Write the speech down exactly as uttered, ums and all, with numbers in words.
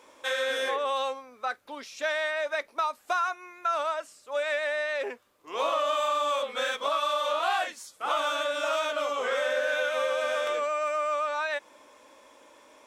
On va coucher avec ma femme un soir. Oh, mes boys,